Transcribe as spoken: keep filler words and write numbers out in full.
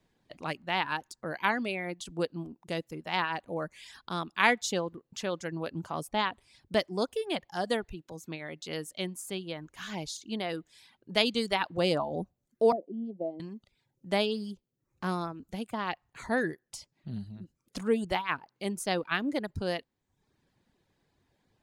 like that, or our marriage wouldn't go through that, or um, our child, children wouldn't cause that. But looking at other people's marriages and seeing, gosh, you know, they do that well, or even they um, they got hurt mm-hmm. through that. And so I'm going to put